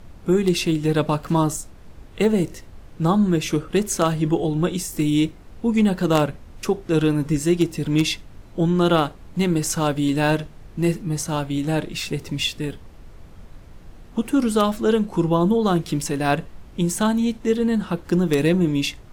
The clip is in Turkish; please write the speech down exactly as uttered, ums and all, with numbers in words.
böyle şeylere bakmaz. Evet, nam ve şöhret sahibi olma isteği bugüne kadar çoklarını dize getirmiş, onlara ne mesaviler ne mesaviler işletmiştir. Bu tür zaafların kurbanı olan kimseler insaniyetlerinin hakkını verememiş,